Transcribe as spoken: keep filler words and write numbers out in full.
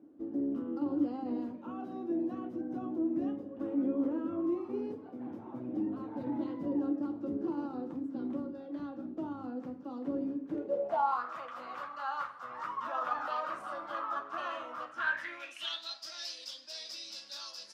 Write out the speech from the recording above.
Oh yeah. All of the nights I don't remember when you're around me. I've been dancing on top of cars and stumbling out of bars. I follow you through the dark, can't get enough. You're the medicine in my pain, the time to accelerate.